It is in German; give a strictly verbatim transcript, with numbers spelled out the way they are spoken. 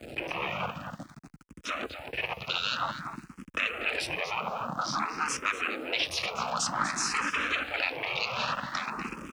Nichts genaues weiß.